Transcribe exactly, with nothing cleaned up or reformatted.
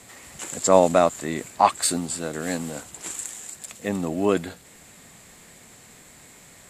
It's all about the auxins that are in the in the wood.